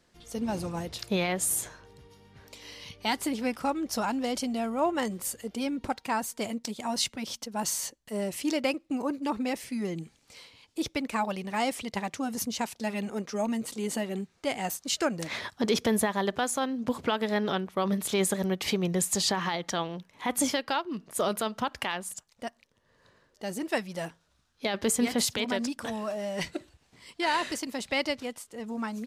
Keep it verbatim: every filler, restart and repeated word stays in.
Sind wir soweit? Yes. Herzlich willkommen zur Anwältin der Romance, dem Podcast, der endlich ausspricht, was äh, viele denken und noch mehr fühlen. Ich bin Caroline Reif, Literaturwissenschaftlerin und Romance-Leserin der ersten Stunde. Und ich bin Sarah Lipperson, Buchbloggerin und Romance-Leserin mit feministischer Haltung. Herzlich willkommen zu unserem Podcast. Da, da sind wir wieder. Ja, ein bisschen jetzt, verspätet. Wo mein Mikro, äh, ja, ein bisschen verspätet jetzt, wo mein